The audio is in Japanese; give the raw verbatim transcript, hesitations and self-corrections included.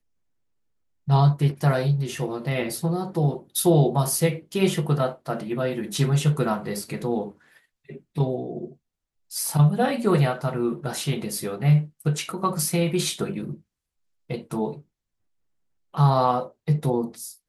なんて言ったらいいんでしょうね。その後、そう、まあ、設計職だったり、いわゆる事務職なんですけど、えっと、侍業に当たるらしいんですよね。土地区画整備士という、えっと、あー、えっと、